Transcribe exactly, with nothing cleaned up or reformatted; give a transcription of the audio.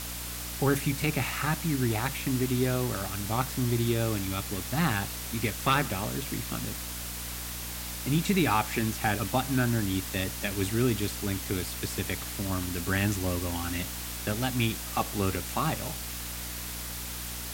Or if you take a happy reaction video or unboxing video and you upload that, you get five dollars refunded. And each of the options had a button underneath it that was really just linked to a specific form, the brand's logo on it, that let me upload a file.